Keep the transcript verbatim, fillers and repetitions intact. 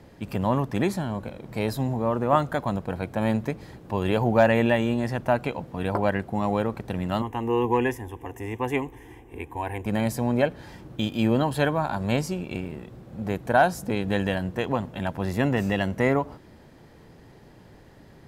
y que no lo utilizan, que, que es un jugador de banca cuando perfectamente podría jugar él ahí en ese ataque, o podría jugar el Kun Agüero, que terminó anotando dos goles en su participación eh, con Argentina en este mundial, y, y uno observa a Messi eh, detrás de, del delantero, bueno, en la posición del delantero,